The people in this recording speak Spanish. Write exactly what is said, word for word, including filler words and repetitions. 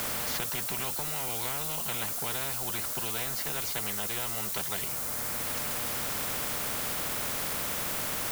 Se tituló como abogado en la Escuela de Jurisprudencia del Seminario de Monterrey.